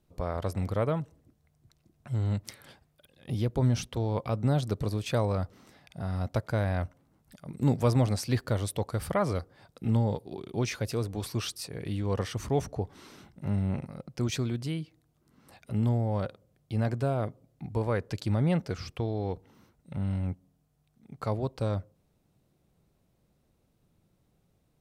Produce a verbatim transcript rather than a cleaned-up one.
по разным городам. Я помню, что однажды прозвучала такая, ну, возможно, слегка жестокая фраза, но очень хотелось бы услышать ее расшифровку. Ты учил людей, но иногда бывают такие моменты, что кого-то